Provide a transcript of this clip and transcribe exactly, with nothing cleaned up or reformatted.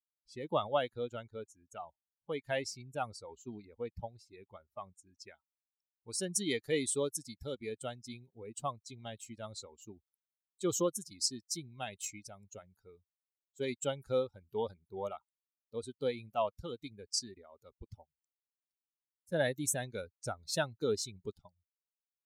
血管外科专科执照，会开心脏手术，也会通血管放支架。我甚至也可以说自己特别专精微创静脉曲张手术，就说自己是静脉曲张专科。所以专科很多很多啦，都是对应到特定的治疗的不同。再来第三个，长相个性不同。